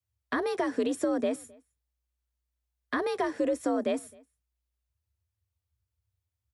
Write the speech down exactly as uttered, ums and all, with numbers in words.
雨が降りそうです。雨が降るそうです。